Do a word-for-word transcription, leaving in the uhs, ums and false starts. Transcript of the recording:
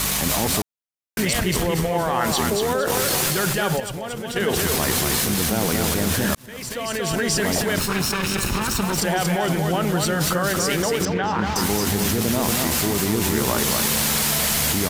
and also these people are morons, or they're devils, one of the two. From the Valley of Pantera. Based on his recent quip, it's possible to have more than one reserve currency. No, it's not. The Lord had given up before the Israelites.